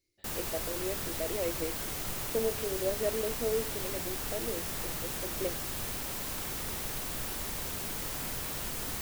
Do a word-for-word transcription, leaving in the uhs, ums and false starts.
etapa universitaria, a veces como que uno hacer los hobbies que no le gustan es, es, es complejo.